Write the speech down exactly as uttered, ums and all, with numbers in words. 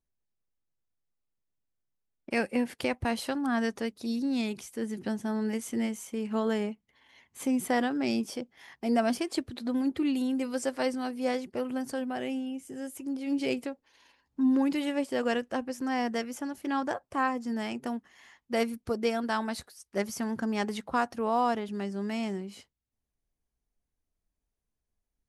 Eu, eu fiquei apaixonada, eu tô aqui em êxtase pensando nesse, nesse rolê. Sinceramente. Ainda mais que é, tipo, tudo muito lindo e você faz uma viagem pelos Lençóis Maranhenses, assim, de um jeito muito divertido. Agora eu tava pensando, é, deve ser no final da tarde, né? Então, deve poder andar umas... Deve ser uma caminhada de quatro horas, mais ou menos.